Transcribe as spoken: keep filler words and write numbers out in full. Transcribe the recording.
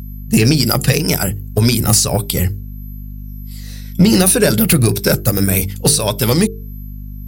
Det är mina pengar och mina saker. Mina föräldrar tog upp detta med mig och sa att det var mycket